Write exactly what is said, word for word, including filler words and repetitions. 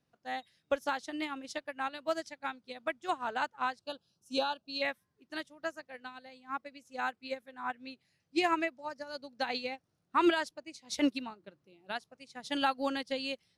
पता है प्रशासन ने हमेशा करनाल में बहुत अच्छा काम किया है, बट जो हालात आजकल सीआरपीएफ, इतना छोटा सा करनाल है, यहाँ पे भी सीआरपीएफ एंड आर्मी, ये हमें बहुत ज़्यादा दुखदाई है। हम राष्ट्रपति शासन की मांग करते हैं, राष्ट्रपति शासन लागू होना चाहिए,